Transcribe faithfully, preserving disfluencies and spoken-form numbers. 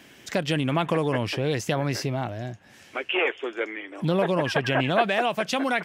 Scargianino, manco lo conosce, stiamo messi male. Eh. Ma chi è sto Giannino? Non lo conosce Giannino. Vabbè, allora facciamo una